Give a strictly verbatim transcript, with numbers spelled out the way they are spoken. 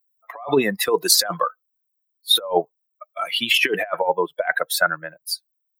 probably until December. So uh, he should have all those backup center minutes.